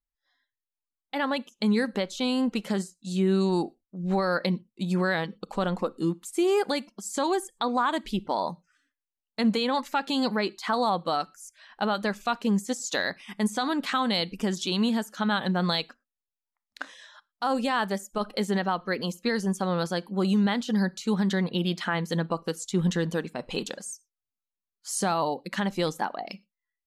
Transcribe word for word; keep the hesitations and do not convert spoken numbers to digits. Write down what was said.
And I'm like, and you're bitching because you were an you were a quote unquote oopsie? Like, so is a lot of people. And they don't fucking write tell-all books about their fucking sister. And someone counted, because Jamie has come out and been like, oh yeah, this book isn't about Britney Spears. And someone was like, well, you mention her two hundred eighty times in a book that's two hundred thirty-five pages. So it kind of feels that way.